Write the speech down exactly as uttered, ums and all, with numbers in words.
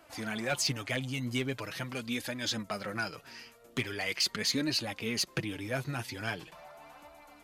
sino que alguien lleve, por ejemplo, diez años empadronado, pero la expresión es la que es, prioridad nacional.